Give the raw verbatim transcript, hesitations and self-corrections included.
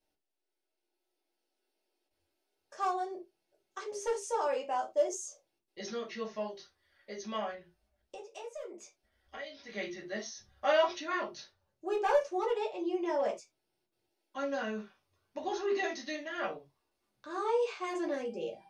Colin, I'm so sorry about this. It's not your fault. It's mine. It isn't. I instigated this. I asked you out. We both wanted it and you know it. I know. But what are we going to do now? I have an idea.